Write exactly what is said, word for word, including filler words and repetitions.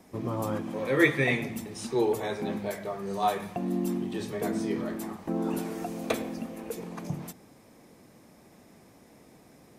with my life. Well, everything in school has an impact on your life. You just may not see it right now.